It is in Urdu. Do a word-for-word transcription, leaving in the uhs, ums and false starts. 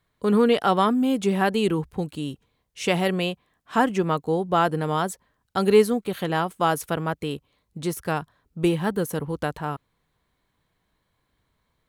انہوں نے عوام میں جہادی روح پھونکی شہر میں ہر جمعہ کو بعد نماز انگریزوں کے خلاف وعظ فرماتے جس کا بے حد اثر ہوتا تھا ۔